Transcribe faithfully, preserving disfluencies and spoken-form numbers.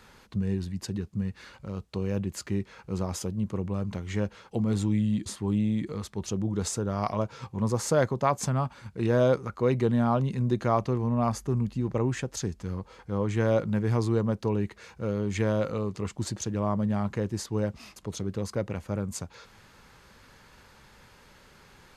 s více dětmi, to je vždycky zásadní problém, takže omezují svoji spotřebu, kde se dá, ale ono zase jako ta cena je takový geniální indikátor, ono nás to nutí opravdu šetřit, jo? Jo, že nevyhazujeme tolik, že trošku si předěláme nějaké ty svoje spotřebitelské preference.